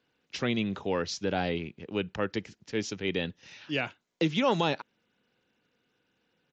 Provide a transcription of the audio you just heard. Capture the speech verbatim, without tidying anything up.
training course that I would participate in. Yeah. If you don't mind,